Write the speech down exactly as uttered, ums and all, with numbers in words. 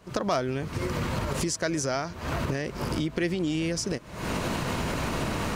O trabalho, né? Fiscalizar, né? E prevenir acidentes.